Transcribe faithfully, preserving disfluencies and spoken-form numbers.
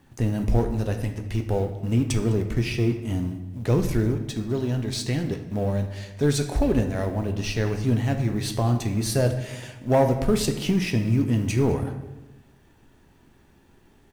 then important that I think that people need to really appreciate and go through to really understand it more. And there's a quote in there I wanted to share with you and have you respond to. You said, while the persecution you endure